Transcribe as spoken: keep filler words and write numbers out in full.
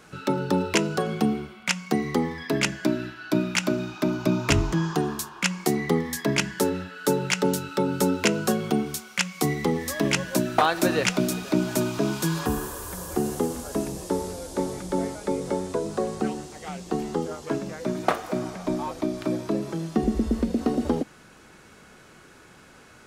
पाँच बजे